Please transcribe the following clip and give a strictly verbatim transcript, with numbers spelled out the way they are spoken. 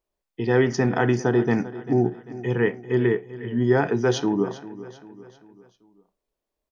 Erabiltzen ari zareten U R L helbidea ez da segurua.